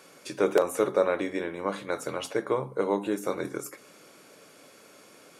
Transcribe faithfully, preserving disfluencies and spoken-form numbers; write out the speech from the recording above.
Unibertsitatean zertan ari diren imajinatzen hasteko, egokia izan daitezke.